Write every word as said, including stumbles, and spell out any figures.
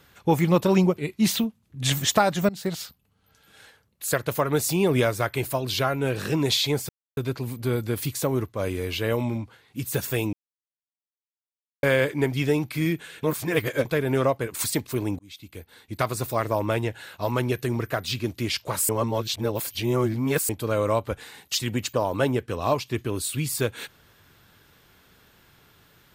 ouvir noutra língua. Isso está a desvanecer-se. De certa forma, sim. Aliás, há quem fale já na renascença da, da, da ficção europeia. Já é um... It's a thing. Uh, na medida em que a fronteira na Europa sempre foi linguística. E estavas a falar da Alemanha. A Alemanha tem um mercado gigantesco, quase há modos em toda a Europa, distribuídos pela Alemanha, pela Áustria, pela Suíça.